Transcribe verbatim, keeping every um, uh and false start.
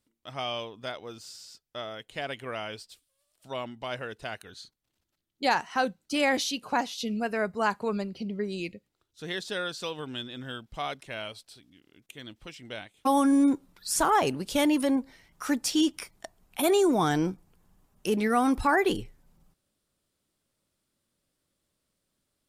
how that was uh, categorized from by her attackers. Yeah, how dare she question whether a black woman can read. So here's Sarah Silverman in her podcast kind of pushing back. Own side. We can't even critique anyone in your own party.